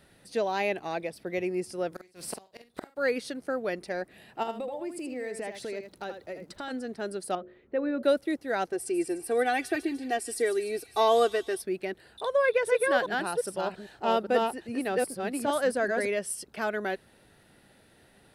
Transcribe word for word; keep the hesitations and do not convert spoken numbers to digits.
July and August, we're getting these deliveries of salt in preparation for winter. Um, but what we see here is actually a, a, a tons and tons of salt that we will go through throughout the season. So we're not expecting to necessarily use all of it this weekend, although I guess it's not impossible. Uh, but, you know, salt is our greatest countermeasure.